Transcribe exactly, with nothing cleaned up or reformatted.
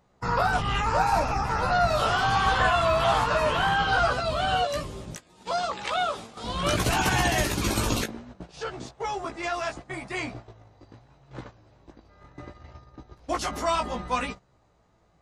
Shouldn't screw with the L S P D! What's your problem, buddy?